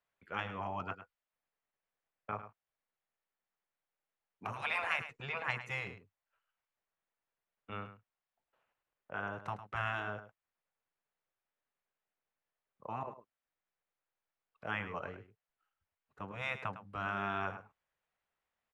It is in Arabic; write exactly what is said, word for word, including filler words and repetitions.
أيوه هو ده. آه. ما هو ليه نهاية ليه نهايتين. إمم. آآ طب آه. أيوه، أيوه. طب إيه طب